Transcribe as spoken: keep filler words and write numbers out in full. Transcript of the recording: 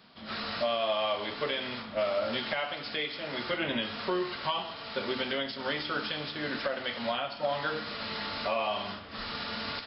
Uh, we put in uh, a new capping station. We put in an improved pump that we've been doing some research into to try to make them last longer. Um,